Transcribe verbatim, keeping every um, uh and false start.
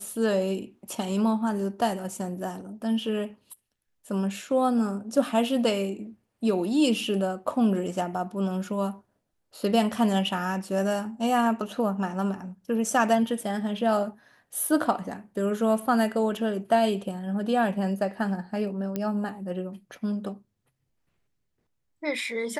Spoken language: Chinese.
思维潜移默化的就带到现在了。但是怎么说呢，就还是得有意识的控制一下吧，不能说随便看见啥觉得哎呀不错，买了买了，就是下单之前还是要思考一下，比如说放在购物车里待一天，然后第二天再看看还有没有要买的这种冲动。确实，像